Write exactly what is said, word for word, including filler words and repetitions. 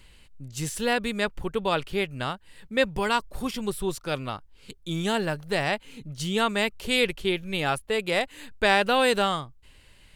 जिसलै बी में फुटबाल खेढनां, में बड़ा खुश मसूस करनां। इ'यां लगदा ऐ जि'यां में खेढ खेढने आस्तै गै पैदा होए दा आं।